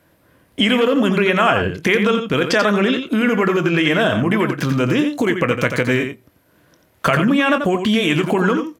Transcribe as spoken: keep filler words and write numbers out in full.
இருவரும் இன்றைய நாள் தேர்தல் பிரச்சாரங்களில் ஈடுபடுவதில்லை என முடிவெடுத்திருந்தது குறிப்பிடத்தக்கது. கடுமையான போட்டியை எதிர்கொள்ளும்